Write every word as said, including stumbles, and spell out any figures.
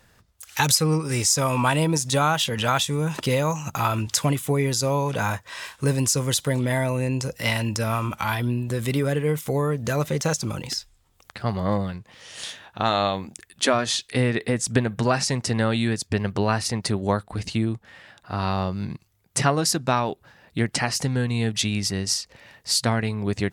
Absolutely. So my name is Josh, or Joshua Gale. I'm twenty-four years old. I live in Silver Spring, Maryland, and um, I'm the video editor for Delafé Testimonies. Come on. Um, Josh, it, it's been a blessing to know you. It's been a blessing to work with you. Um, tell us about your testimony of Jesus, starting with your